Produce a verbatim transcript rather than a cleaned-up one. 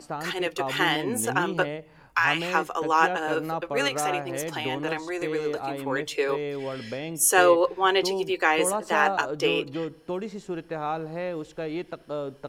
kind of depends, um, but I have a lot of really exciting things planned that I'm really, really looking forward to. So wanted to give you guys that update.